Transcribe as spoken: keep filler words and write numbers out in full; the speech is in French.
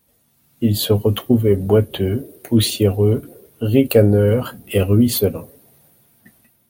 Il se retrouvait boiteux, poussiéreux, ricaneur et ruisselant.